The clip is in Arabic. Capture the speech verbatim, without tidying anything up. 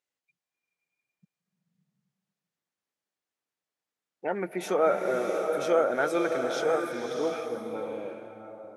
يا عم في شقق آه، في شقق، انا عايز اقول لك ان الشقق في مطروح لما